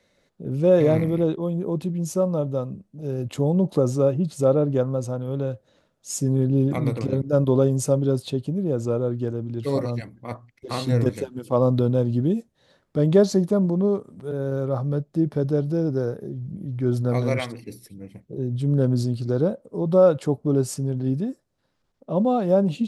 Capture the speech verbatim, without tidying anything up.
Ve yani böyle Hmm. o, o tip insanlardan e, çoğunlukla za- hiç zarar gelmez. Hani öyle Anladım hocam. sinirliliklerinden dolayı insan biraz çekinir ya, zarar gelebilir Doğru falan, hocam. Ha- Anlıyorum şiddete hocam. mi falan döner gibi. Ben gerçekten bunu e, rahmetli pederde de Allah gözlemlemiştim rahmet etsin hocam. e, cümlemizinkilere. O da çok böyle sinirliydi. Ama yani